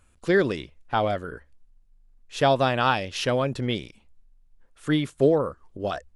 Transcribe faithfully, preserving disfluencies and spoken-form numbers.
Clearly, however, shall thine eye show unto me, free for what?